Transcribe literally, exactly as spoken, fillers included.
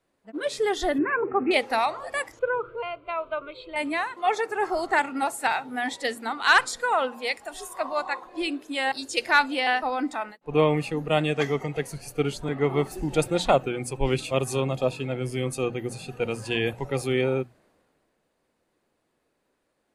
Myślę, że nam, kobietom, tak trochę dał do myślenia, może trochę utarł nosa mężczyznom, aczkolwiek to wszystko było tak pięknie i ciekawie połączone. Podobało mi się ubranie tego kontekstu historycznego we współczesne szaty, więc opowieść bardzo na czasie i nawiązująca do tego, co się teraz dzieje, pokazuje